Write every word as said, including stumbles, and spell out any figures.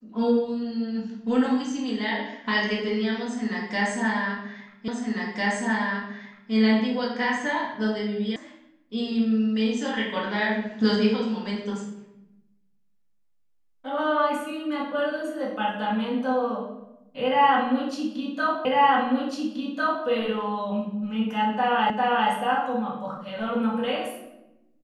Un, uno muy similar al que teníamos en la casa, en la casa, en la antigua casa donde vivía y me hizo recordar los viejos momentos. Ay, sí, me acuerdo ese departamento. Era muy chiquito, era muy chiquito, pero me encantaba, estaba, estaba como acogedor, ¿no crees?